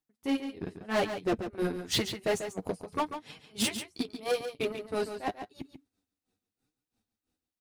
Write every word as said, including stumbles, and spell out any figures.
Voilà, il ne va pas me chercher de face mon consentement, juste il met une atmosphère